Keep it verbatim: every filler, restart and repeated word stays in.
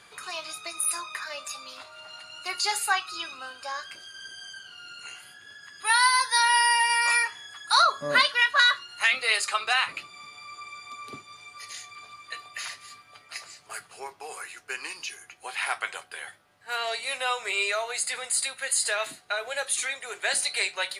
Claire has been so kind to me. They're just like you, Moonduck. Brother! Oh, oh. Hi, Grandpa! Hangday has come back. My poor boy, you've been injured. What happened up there? Oh, you know me, always doing stupid stuff. I went upstream to investigate like you